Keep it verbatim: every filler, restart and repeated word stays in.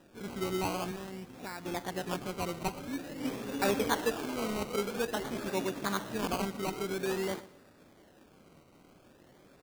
successivamente cade la casa francese Batti. Avete fatto sì un presidio pacifico questa mattina davanti alla sede del